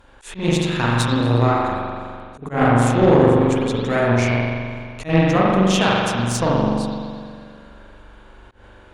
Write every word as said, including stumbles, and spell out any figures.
finished hammering of a vacuum, the ground floor of which was a brown shop, came drunken shouts and songs.